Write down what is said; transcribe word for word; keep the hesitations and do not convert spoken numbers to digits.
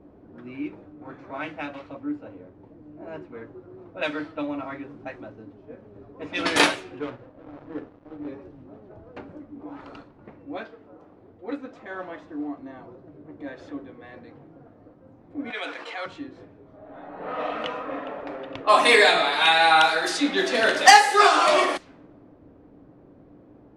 leave. We're trying to have a chavrusa here. Eh, that's weird. Whatever. Don't want to argue with the type message. It's feeling okay. What? What does the Terrormeister want now? That guy's so demanding. We'll meet him at the couches. Oh, hey, Rabbi. I uh, received your terror text. Ezra!